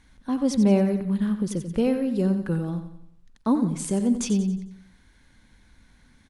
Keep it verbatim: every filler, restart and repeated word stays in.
I was married when I was a very young girl, only seventeen.